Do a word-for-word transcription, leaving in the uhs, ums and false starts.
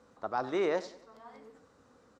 طبعا ليش؟